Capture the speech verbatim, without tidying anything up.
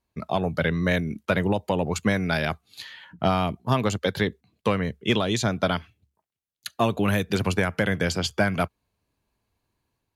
alun perin men, tai niin kuin loppujen lopuksi mennä. Ja äh, Hankosen Petri toimi illan isäntänä. Alkuun heitti semmoista ihan perinteistä stand-up